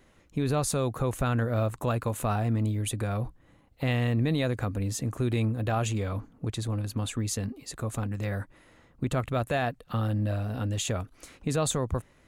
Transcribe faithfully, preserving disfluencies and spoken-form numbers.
He was also co-founder of GlycoFi many years ago, and many other companies, including Adagio, which is one of his most recent. He's a co-founder there. We talked about that on uh, on this show. He's also a prof-